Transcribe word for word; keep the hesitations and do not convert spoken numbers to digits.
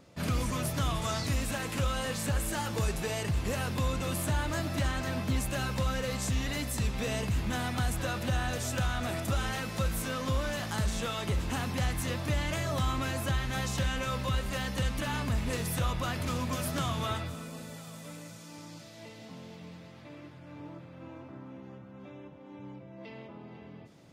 Кругу снова ты закроешь за собой дверь. Я буду самым пьяным, дни с тобой лечили теперь. Нам оставляют шрамы твои поцелуи, ожоги, опять и переломы. За нашу любовь это травмы, и все по кругу снова.